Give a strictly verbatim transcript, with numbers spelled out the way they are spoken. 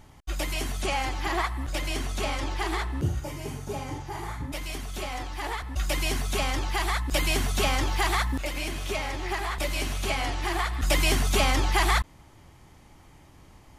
If you can, if you can, if you can, if you can.